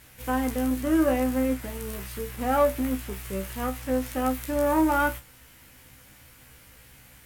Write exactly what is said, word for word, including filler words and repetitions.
If I don't do everything that she tells me, she still helps herself to a lot.